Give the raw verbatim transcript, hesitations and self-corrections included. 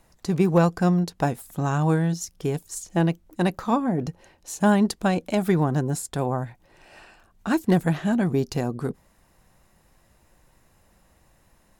to be welcomed by flowers, gifts, and a, and a card signed by everyone in the store. I've never had a retail group.